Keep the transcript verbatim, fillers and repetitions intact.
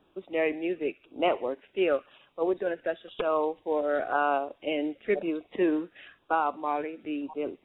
Revolutionary Music Network still. But we're doing a special show for uh, in tribute to Bob Marley, the, the